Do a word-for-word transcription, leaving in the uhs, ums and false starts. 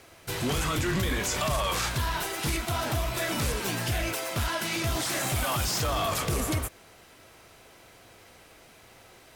one hundred minutes of non-stop.